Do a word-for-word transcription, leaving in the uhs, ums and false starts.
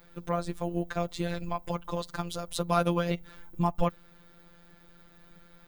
Surprise if I walk out here and my podcast comes up. So by the way, my pod.